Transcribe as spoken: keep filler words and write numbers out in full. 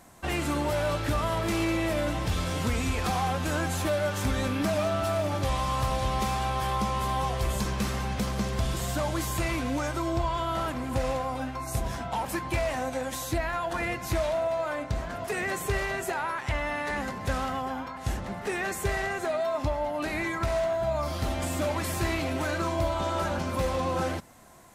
Welcome here. We are the church with no walls. So we sing with one voice, all together shall we join. This is our anthem, this is a holy roar. So we sing with one voice.